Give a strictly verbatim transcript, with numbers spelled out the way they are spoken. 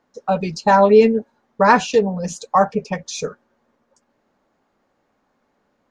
of Italian rationalist architecture.